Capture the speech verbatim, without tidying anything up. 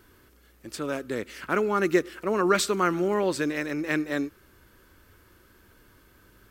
until that day. I don't want to get, I don't want to rest on my morals and, and, and, and, and